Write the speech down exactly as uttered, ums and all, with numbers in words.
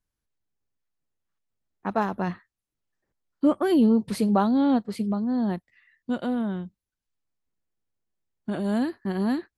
Apa-apa? Heeh, yuk, pusing banget, pusing banget. Heeh, heeh, heeh.